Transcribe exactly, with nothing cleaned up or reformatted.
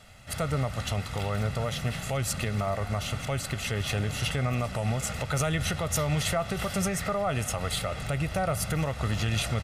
Wtedy na początku wojny to właśnie polski naród, nasi polscy przyjaciele przyszli nam na pomoc, pokazali przykład całemu światu i potem zainspirowali cały świat. Tak i teraz, w tym roku widzieliśmy